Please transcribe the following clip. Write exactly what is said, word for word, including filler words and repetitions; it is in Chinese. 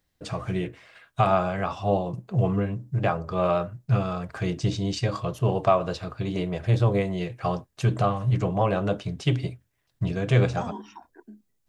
巧克力啊、然后我们两个呃可以进行一些合作，我把我的巧克力免费送给你，然后就当一种猫粮的平替品。你的这个想法？哦，好。